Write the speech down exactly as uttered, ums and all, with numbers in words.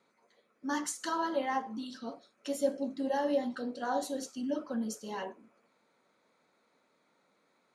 Max Cavalera dijo que Sepultura había encontrado su estilo con este álbum.